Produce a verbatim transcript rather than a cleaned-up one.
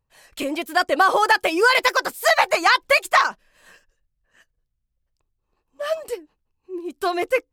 現実だって魔法だって言われたことすべてやってきた。なんで認めて